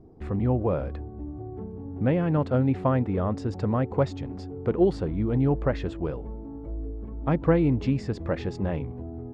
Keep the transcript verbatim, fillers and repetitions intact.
from your word. May I not only find the answers to my questions, but also you and your precious will. I pray in Jesus' precious name.